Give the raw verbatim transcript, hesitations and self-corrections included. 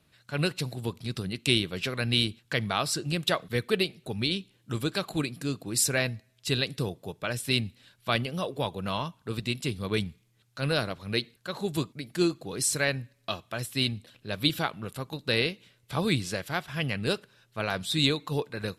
Các nước trong khu vực như Thổ Nhĩ Kỳ và Jordani cảnh báo sự nghiêm trọng về quyết định của Mỹ đối với các khu định cư của Israel trên lãnh thổ của Palestine và những hậu quả của nó đối với tiến trình hòa bình. Các nước Ả Rập khẳng định các khu vực định cư của Israel ở Palestine là vi phạm luật pháp quốc tế, phá hủy giải pháp hai nhà nước và làm suy yếu cơ hội đạt được